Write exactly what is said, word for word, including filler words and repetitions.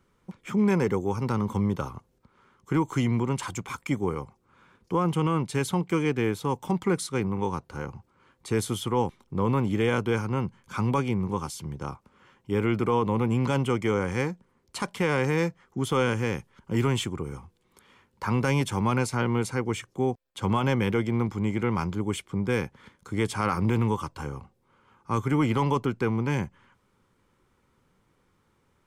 흉내내려고 한다는 겁니다. 그리고 그 인물은 자주 바뀌고요. 또한 저는 제 성격에 대해서 컴플렉스가 있는 것 같아요. 제 스스로 너는 이래야 돼 하는 강박이 있는 것 같습니다. 예를 들어 너는 인간적이어야 해, 착해야 해, 웃어야 해, 이런 식으로요. 당당히 저만의 삶을 살고 싶고 저만의 매력 있는 분위기를 만들고 싶은데 그게 잘 안 되는 것 같아요. 아, 그리고 이런 것들 때문에